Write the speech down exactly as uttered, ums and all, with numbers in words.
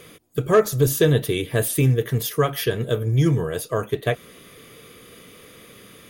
The park's vicinity has seen the construction of numerous architectural